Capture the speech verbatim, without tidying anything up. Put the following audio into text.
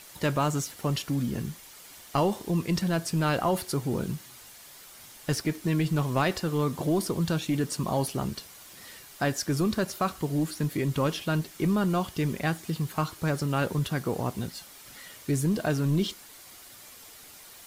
auf der Basis von Studien. Auch um international aufzuholen. Es gibt nämlich noch weitere große Unterschiede zum Ausland. Als Gesundheitsfachberuf sind wir in Deutschland immer noch dem ärztlichen Fachpersonal untergeordnet. Wir sind also nicht